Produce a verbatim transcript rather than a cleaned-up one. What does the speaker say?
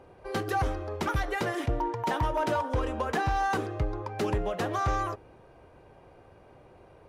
Don't worry about that. Worry about that.